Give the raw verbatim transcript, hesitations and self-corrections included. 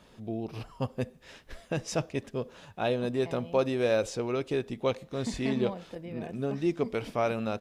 burro. So che tu hai una dieta un po' Ok, diversa, volevo chiederti qualche è consiglio, molto N- non diverso. dico per fare una